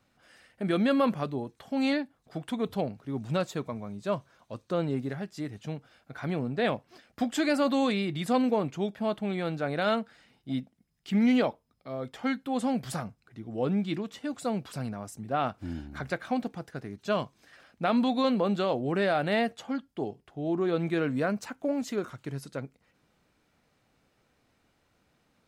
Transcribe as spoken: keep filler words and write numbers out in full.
몇몇만 봐도 통일, 국토교통, 그리고 문화체육관광이죠. 어떤 얘기를 할지 대충 감이 오는데요. 북측에서도 이 리선권 조국평화통일위원장이랑 이 김윤혁 어, 철도성 부상, 그리고 원기루 체육성 부상이 나왔습니다. 음. 각자 카운터파트가 되겠죠. 남북은 먼저 올해 안에 철도, 도로 연결을 위한 착공식을 갖기로 했었죠.